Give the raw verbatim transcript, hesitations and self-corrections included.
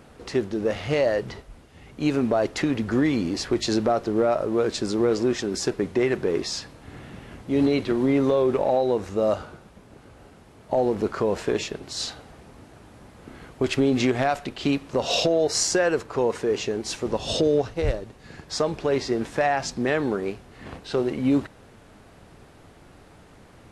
to the head, even by two degrees, which is about the re which is the resolution of the S I P C database, you need to reload all of the all of the coefficients, which means you have to keep the whole set of coefficients for the whole head someplace in fast memory so that you